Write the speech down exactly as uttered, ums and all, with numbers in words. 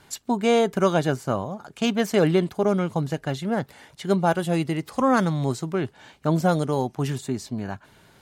페이스북에 들어가셔서 케이비에스 열린 토론을 검색하시면 지금 바로 저희들이 토론하는 모습을 영상으로 보실 수 있습니다.